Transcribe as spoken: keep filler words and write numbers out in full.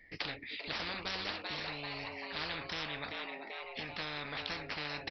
الحمام بقى لا، يعني عالم تاني بقى. انت محتاج